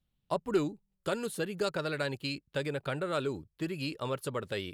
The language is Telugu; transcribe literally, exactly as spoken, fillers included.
అప్పుడు కన్ను సరిగ్గా కదలడానికి తగిన కండరాలు తిరిగి అమర్చబడతాయి.